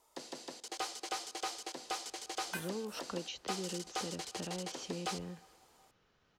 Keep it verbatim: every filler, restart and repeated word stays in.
золушка и четыре рыцаря вторая серия